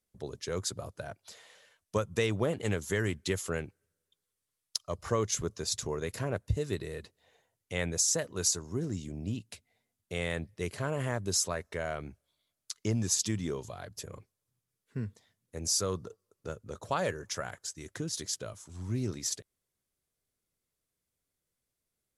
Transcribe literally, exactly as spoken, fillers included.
bullet jokes about that. But they went in a very different approach with this tour. They kind of pivoted, and the set lists are really unique. And they kind of have this like um, in the studio vibe to them. Hmm. And so the, the, the quieter tracks, the acoustic stuff really stand.